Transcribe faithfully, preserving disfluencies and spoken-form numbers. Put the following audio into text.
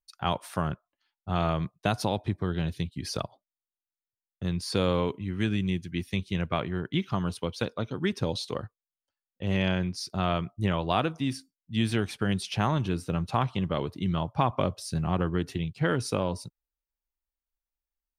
out front, um, that's all people are going to think you sell. And so you really need to be thinking about your e-commerce website like a retail store. And, um, you know, a lot of these user experience challenges that I'm talking about with email pop-ups and auto-rotating carousels,